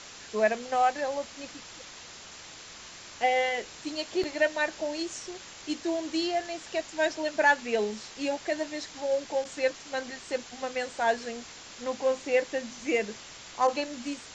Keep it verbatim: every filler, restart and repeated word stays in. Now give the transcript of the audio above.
eu era menor, ela tinha que, uh, tinha que ir gramar com isso e tu um dia nem sequer te vais lembrar deles. E eu cada vez que vou a um concerto mando-lhe sempre uma mensagem no concerto a dizer: alguém me disse